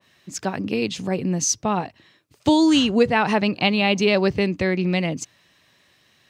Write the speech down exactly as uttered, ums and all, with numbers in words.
It's got engaged right in this spot, fully without having any idea within thirty minutes.